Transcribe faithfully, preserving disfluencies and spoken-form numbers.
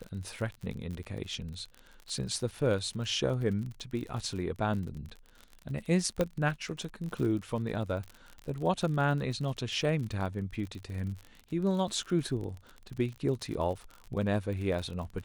and threatening indications, since the first must show him to be utterly abandoned, and it is but natural to conclude from the other that what a man is not ashamed to have imputed to him, he will not scruple to be guilty of whenever he has an opportunity.